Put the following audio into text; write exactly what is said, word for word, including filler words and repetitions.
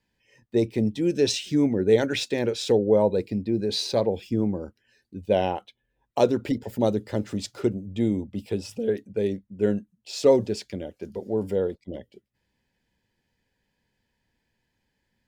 they can do this humor. They understand it so well. They can do this subtle humor that other people from other countries couldn't do because they, they, they're so disconnected, but we're very connected.